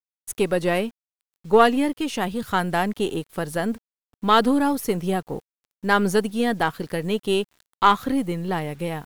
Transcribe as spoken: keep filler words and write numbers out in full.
اس کے بجائے گوالیار کے شاہی خاندان کے ایک فرزند مادھوراؤ سندھیا کو نامزدگیاں داخل کرنے کے آخری دن لایا گیا۔